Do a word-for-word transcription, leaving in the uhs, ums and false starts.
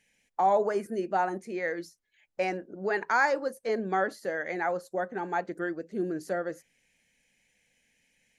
always need volunteers. And when I was in Mercer and I was working on my degree with human service,